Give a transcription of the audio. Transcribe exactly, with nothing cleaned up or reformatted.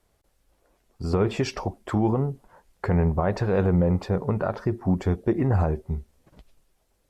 Solche Strukturen können weitere Elemente und Attribute beinhalten.